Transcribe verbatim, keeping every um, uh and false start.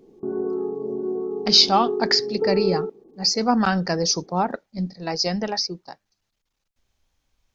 Això explicaria la seva manca de suport entre la gent de la ciutat.